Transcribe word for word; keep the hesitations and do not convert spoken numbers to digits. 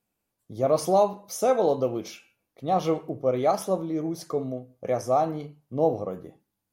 Ярослав Всеволодович княжив у Переяславлі-Руському, Рязані, Новгороді